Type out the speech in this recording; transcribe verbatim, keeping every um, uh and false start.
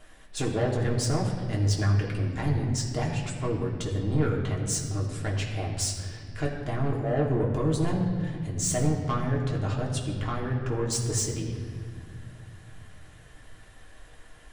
Sir Walter himself and his mounted companions dashed forward to the nearer tents of the French camps, cut down all who opposed them, and setting fire to the huts retired towards the city.